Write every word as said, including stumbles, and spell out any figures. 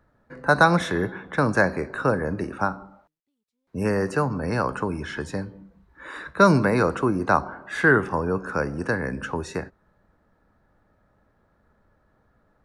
他当时正在给客人理发，也就没有注意时间，更没有注意到是否有可疑的人出现。